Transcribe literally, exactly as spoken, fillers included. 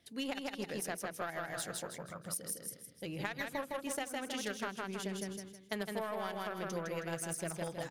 We have to keep it separate for I R S reporting purposes. So you have your four fifty-seven, which is your contributions, and the four oh one for a majority of us is going to hold that.